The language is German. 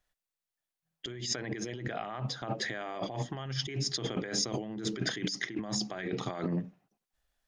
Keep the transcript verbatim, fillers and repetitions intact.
Durch seine gesellige Art hat Herr Hoffmann stets zur Verbesserung des Betriebsklimas beigetragen.